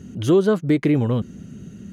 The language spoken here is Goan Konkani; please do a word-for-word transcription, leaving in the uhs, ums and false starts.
जोझफ बेकरी म्हुणून.